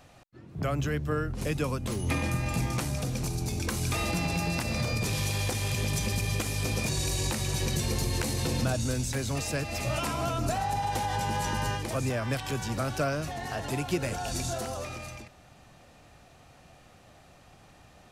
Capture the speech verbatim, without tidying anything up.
Don Draper est de retour. Mad Men saison sept. Première mercredi vingt heures à Télé-Québec.